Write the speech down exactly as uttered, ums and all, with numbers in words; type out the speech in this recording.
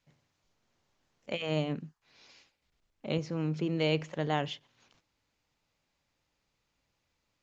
Eh, es un fin de extra large.